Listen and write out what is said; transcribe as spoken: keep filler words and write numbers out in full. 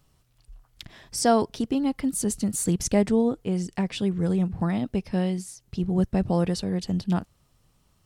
So keeping a consistent sleep schedule is actually really important because people with bipolar disorder tend to not